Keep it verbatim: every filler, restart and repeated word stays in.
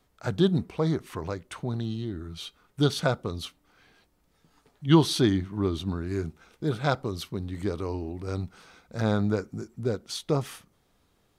I didn't play it for like twenty years. This happens, you'll see, Rosemary, and it happens when you get old, and and that that stuff